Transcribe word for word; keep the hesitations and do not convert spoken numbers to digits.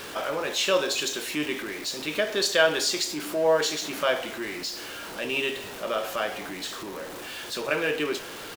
I want to chill this just a few degrees, and to get this down to sixty-four, sixty-five degrees, I need it about five degrees cooler. So what I'm going to do is